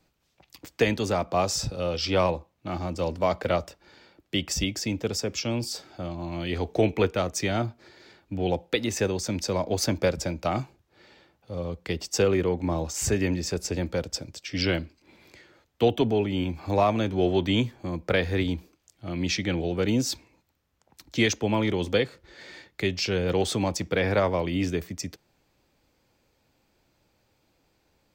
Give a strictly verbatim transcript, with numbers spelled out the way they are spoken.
Tento zápas žiaľ nahádzal dvakrát pick six interceptions. Jeho kompletácia bola päťdesiatosem celá osem percent, keď celý rok mal sedemdesiatsedem percent. Čiže toto boli hlavné dôvody prehry Michigan Wolverines. Tiež pomalý rozbeh, keďže Rosomáci prehrávali s deficitom